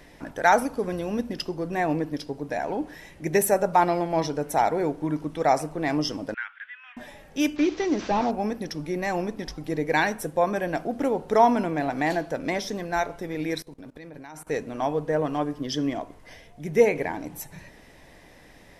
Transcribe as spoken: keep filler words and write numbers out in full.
Razlikovanje umetničkog od neumetničkog u delu, gde sada banalno može da caruje, ukoliko tu razliku ne možemo da napravimo, i pitanje samog umetničkog i neumetničkog, jer je granica pomerena upravo promenom elemenata, mešanjem narativa i lirskog, na primjer, nastaje jedno novo delo, novi književni oblik. Gde je granica?